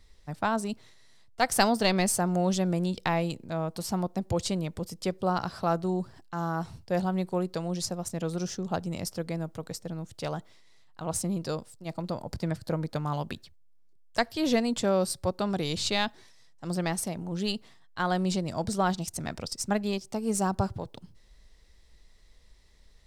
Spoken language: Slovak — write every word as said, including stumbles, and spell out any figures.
fázy, tak samozrejme sa môže meniť aj to samotné počenie, pocit tepla a chladu a to je hlavne kvôli tomu, že sa vlastne rozrušujú hladiny estrogénu a progesterónu v tele a vlastne nie je to v nejakom tom optime, v ktorom by to malo byť. Taktiež ženy, čo potom riešia, samozrejme asi aj muži, ale my ženy obzvlášť nechceme proste smrdieť, tak je zápach potu.